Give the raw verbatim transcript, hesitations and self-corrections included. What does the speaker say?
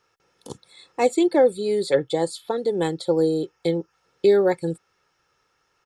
I think our views are just fundamentally in- irreconcilable.